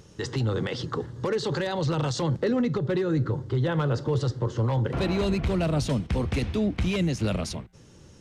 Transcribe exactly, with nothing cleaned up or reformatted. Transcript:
Destino de México. Por eso creamos La Razón, el único periódico que llama a las cosas por su nombre. Periódico La Razón, porque tú tienes la razón.